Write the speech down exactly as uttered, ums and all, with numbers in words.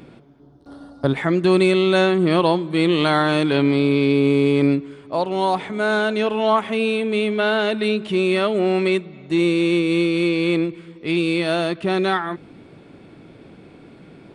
الحمد لله رب العالمين الرحمن الرحيم مالك يوم الدين إياك نعبد